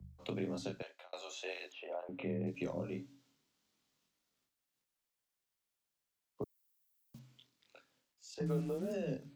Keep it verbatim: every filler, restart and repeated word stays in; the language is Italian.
prima se per caso se c'è anche Pioli. Secondo me